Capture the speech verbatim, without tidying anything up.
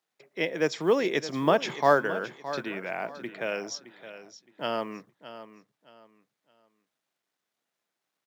I that's really it's much harder to do that because, um